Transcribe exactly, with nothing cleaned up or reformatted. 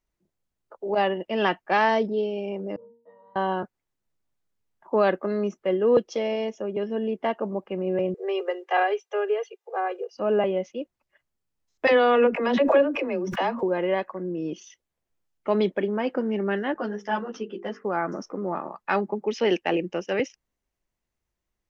jugar en la calle, me gusta jugar con mis peluches o yo solita como que me, inven- me inventaba historias y jugaba yo sola y así. Pero lo que más recuerdo que me gustaba jugar era con mis, con mi prima y con mi hermana. Cuando estábamos chiquitas jugábamos como a, a un concurso del talento, ¿sabes?